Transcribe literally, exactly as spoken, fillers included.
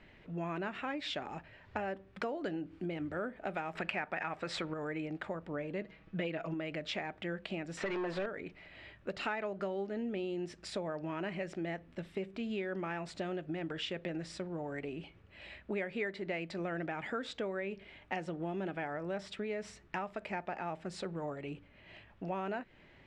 Juana Highshaw, a Golden member of Alpha Kappa Alpha Sorority Incorporated, Beta Omega Chapter, Kansas City, Missouri. The title Golden means Sora Juana has met the fifty-year milestone of membership in the sorority. We are here today to learn about her story as a woman of our illustrious Alpha Kappa Alpha sorority. Juana,